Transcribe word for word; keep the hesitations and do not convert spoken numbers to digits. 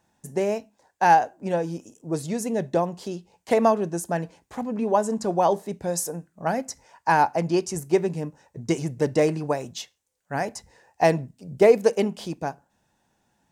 there, uh, you know, he was using a donkey, came out with this money, probably wasn't a wealthy person, right? Uh, and yet he's giving him the daily wage, right? And gave the innkeeper